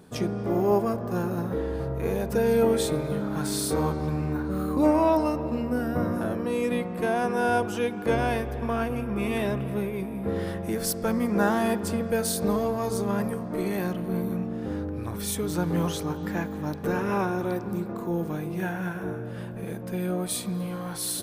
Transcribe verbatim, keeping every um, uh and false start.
Повода этой осенью особенно холодно. Американо обжигает мои нервы, и вспоминая тебя снова звоню первым. Но все замерзло, как вода родниковая этой осенью особенно.